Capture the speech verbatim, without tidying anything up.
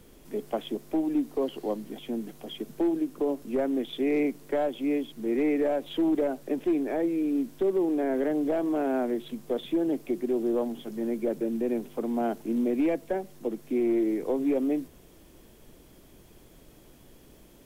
de espacios públicos o ampliación de espacios públicos, llámese calles, veredas, sura, en fin, hay toda una gran gama de situaciones que creo que vamos a tener que atender en forma inmediata, porque obviamente